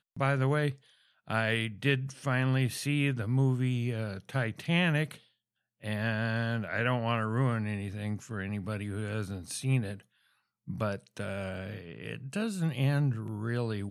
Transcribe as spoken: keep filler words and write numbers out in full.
By the way, I did finally see the movie uh, Titanic, and I don't want to ruin anything for anybody who hasn't seen it, but uh, it doesn't end really